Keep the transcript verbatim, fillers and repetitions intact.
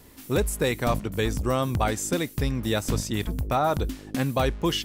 Let's take off the bass drum by selecting the associated pad and by pushing